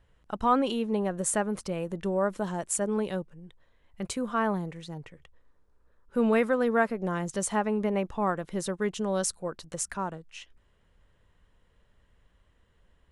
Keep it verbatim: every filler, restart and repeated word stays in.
Upon the evening of the seventh day the door of the hut suddenly opened, and two Highlanders entered, whom Waverley recognized as having been a part of his original escort to this cottage.